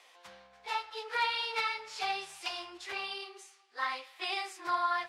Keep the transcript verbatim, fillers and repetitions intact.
Making rain and chasing dreams. Life is more